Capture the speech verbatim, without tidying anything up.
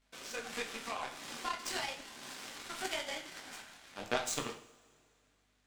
seven fifty-five. Right to eight. Off again then. And that sort of